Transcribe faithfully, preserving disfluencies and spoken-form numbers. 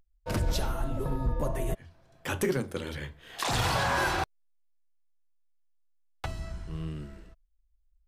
கத்துக்கிறேன் தராரு.